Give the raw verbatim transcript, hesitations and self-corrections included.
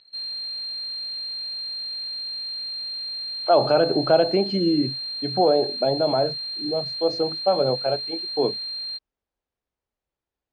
Ah, o cara, o cara tem que. E, pô, ainda mais na situação que tu tava, né? O cara tem que, pô,